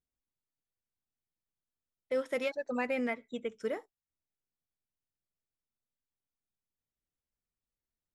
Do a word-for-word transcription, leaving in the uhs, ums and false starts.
¿Te gustaría retomar en arquitectura?